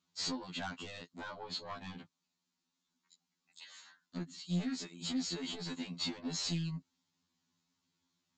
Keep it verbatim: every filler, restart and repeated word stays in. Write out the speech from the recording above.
Solo jacket that was wanted. But here's here's here's the thing too. In this scene,